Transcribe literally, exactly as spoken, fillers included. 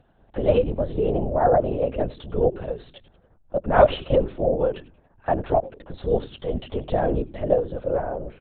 The lady was leaning warily against a doorpost, but now she came forward and dropped exhausted into the downy pillows of a lounge.